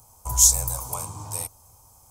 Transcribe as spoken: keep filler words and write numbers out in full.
Understand that when they